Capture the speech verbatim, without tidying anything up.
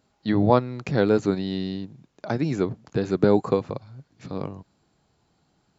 you one careless only I think is a there's a bell curve ah if I'm not wrong